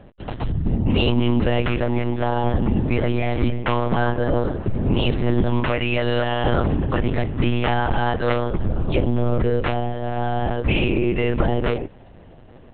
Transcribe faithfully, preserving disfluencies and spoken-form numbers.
நீ நின்ற இடம் என்றால் விரையாளில் போகாதோ, நீ செல்லும்படியெல்லாம் பதிகட்டியாதோ, என்னோடு வீடு வரை